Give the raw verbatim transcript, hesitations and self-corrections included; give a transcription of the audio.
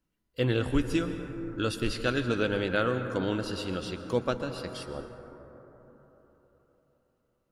En el juicio, los fiscales lo denominaron como un asesino psicópata sexual.